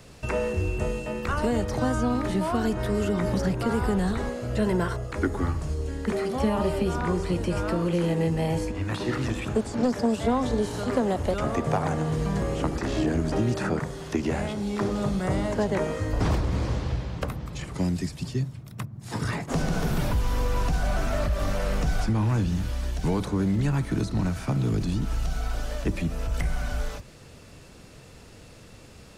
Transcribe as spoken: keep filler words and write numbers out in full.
Tu vois, il y a trois ans, j'ai foiré tout, je rencontrais que des connards. J'en ai marre. De quoi? Le Twitter, les Facebook, les textos, les M M S. Mais ma chérie, je suis... Les types dans ton genre, je les fuis comme la pète. J'en t'es parano. J'en t'es jalouse, limite folle. Dégage. Toi d'abord. Je peux quand même t'expliquer? Arrête. C'est marrant la vie. Vous retrouvez miraculeusement la femme de votre vie, et puis...